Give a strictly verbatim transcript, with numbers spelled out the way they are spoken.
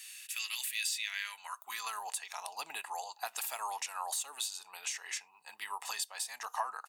Philadelphia C I O Mark Wheeler will take on a limited role at the Federal General Services Administration and be replaced by Sandra Carter.